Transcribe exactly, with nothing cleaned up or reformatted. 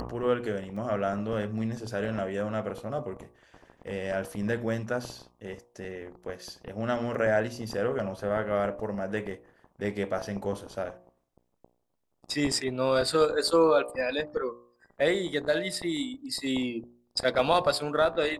puro del que venimos hablando es muy necesario en la vida de una persona porque eh, al fin de cuentas este, pues es un amor real y sincero que no se va a acabar por más de que, de que pasen cosas, ¿sabes? Sí, sí, no, eso, eso al final es, pero, hey, ¿qué tal y si, y si sacamos a pasar un rato ahí,